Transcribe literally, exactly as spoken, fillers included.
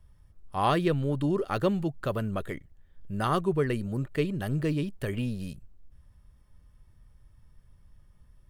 ஆய மூதூர் அகம்புக் கவன்மகள் நாகுவளை முன்கை நங்கையைத் தழீஇ